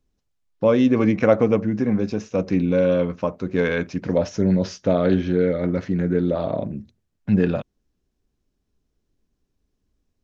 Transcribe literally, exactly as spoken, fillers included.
Poi devo dire che la cosa più utile invece è stato il eh, fatto che ci trovassero uno stage alla fine della, della